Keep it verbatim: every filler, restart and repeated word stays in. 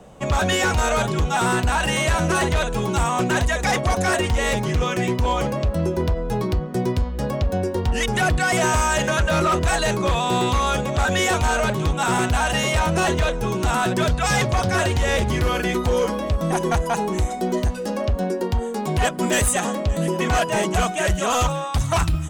Mami yang arotunga, nari yang ajotunga, ona jagai pokari jegi lorikon. Idota ya idodo lokale kon. Mami yang arotunga, nari yang ajotunga, dodo ai pokari jegi lorikon. Epnesia, di mata joke jok.